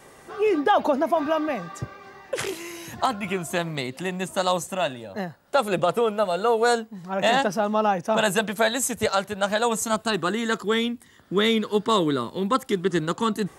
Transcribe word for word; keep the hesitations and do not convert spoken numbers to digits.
Jien daw kont nafhom bl-amment. Għaddi kif semmejt l-nies tal-Awstralja. Taf li batunna mal-ewwel. Għalhekk ta' Salmalajta. Per eżempju Felicity qaltilna ħelgħu is-sena tajba lilek Wayne, Wayne u Paula. U mbagħad kitbitilna kont